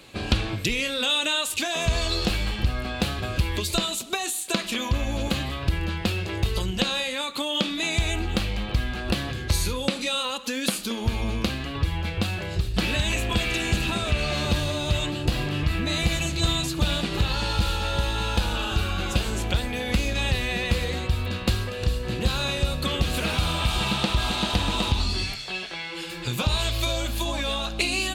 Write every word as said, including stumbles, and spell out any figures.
Det är lördagskväll på stans bästa krog, och när jag kom in såg jag att du stod längst bort i ett hörn med ett glas champagne. Sen sprang du iväg när jag kom fram. Varför får jag in